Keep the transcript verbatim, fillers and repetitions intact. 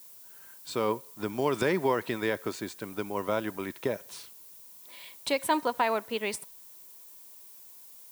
So the more they work in the ecosystem, the more valuable it gets. To exemplify what Peter is